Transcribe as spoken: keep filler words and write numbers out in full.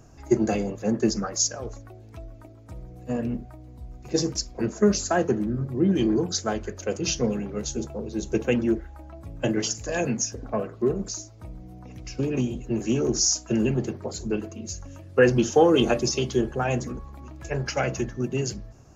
didn't I invent this myself? And because it's on first sight, it really looks like a traditional reverse osmosis, but when you understand how it works, it really unveils unlimited possibilities. Whereas before you had to say to your clients, we can try to do this,